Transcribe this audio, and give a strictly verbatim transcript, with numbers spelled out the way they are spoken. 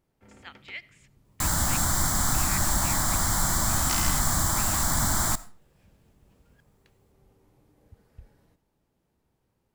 Subjects.